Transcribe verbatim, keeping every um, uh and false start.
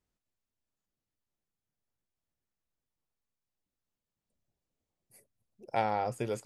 Ah, sí, las